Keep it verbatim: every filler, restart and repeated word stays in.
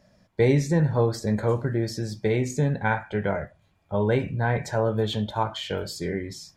Baisden hosts and co-produces "Baisden After Dark", a late-night television talk show series.